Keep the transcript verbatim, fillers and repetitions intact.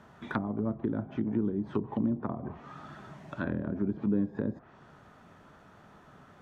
aplicável àquele artigo de lei sob comentário. É, a jurisprudência